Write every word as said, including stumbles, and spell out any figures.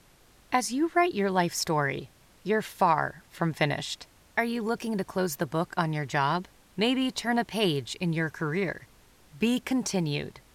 As you write your life story, you're far from finished. Are you looking to close the book on your job? Maybe turn a page in your career? Be continued